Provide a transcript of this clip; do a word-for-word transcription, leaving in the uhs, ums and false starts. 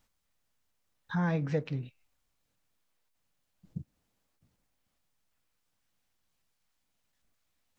हाँ exactly exactly.